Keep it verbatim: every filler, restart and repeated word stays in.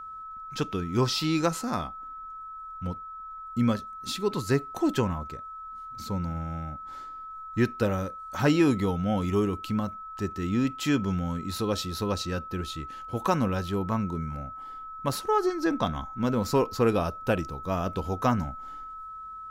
ちょっと吉井がさ、もう今仕事絶好調なわけ。その言ったら俳優業もいろいろ決まってて YouTube も忙しい忙しいやってるし、他のラジオ番組もまあそれは全然かな、まあでも そ, それがあったりとか、あと他の